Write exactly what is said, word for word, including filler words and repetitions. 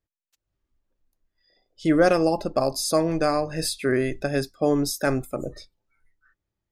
He read a lot about Sogndal history that his poems stemmed from it.